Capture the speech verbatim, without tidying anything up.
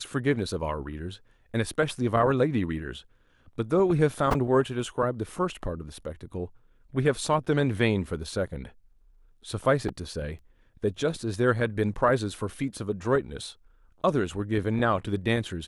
forgiveness of our readers, and especially of our lady readers. But though we have found words to describe the first part of the spectacle, we have sought them in vain for the second. Suffice it to say, that just as there had been prizes for feats of adroitness, others were given now to the dancers